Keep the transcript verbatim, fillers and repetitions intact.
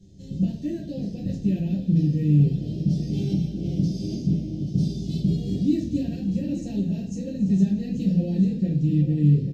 बाकायदा तौर पर इख्तियारात मिल गए। ये इख्तियारात ग्यारह साल बाद सिविल इंतजामिया के हवाले कर दिए गए।